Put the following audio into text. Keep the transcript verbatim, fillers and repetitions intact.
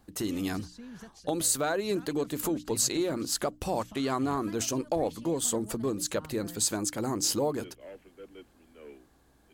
tidningen. Om Sverige inte går till fotbolls-E M ska party Janne Andersson avgå som förbundskapten för svenska landslaget.